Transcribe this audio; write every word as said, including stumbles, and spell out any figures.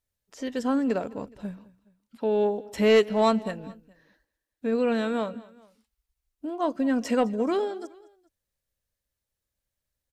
집에 사는 게 나을 것 같아요. 저, 제, 저한테는. 왜 그러냐면, 뭔가 그냥 제가 모르는